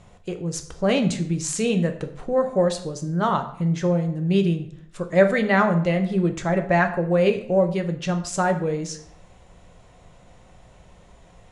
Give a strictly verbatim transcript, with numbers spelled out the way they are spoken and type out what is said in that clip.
It was plain to be seen that the poor horse was not enjoying the meeting, for every now and then he would try to back away or give a jump sideways.